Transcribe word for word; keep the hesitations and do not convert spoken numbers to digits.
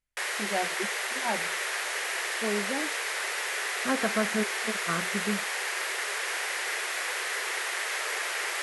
Já vi esse lado. Pois é. Ai, tá passando tão rápido.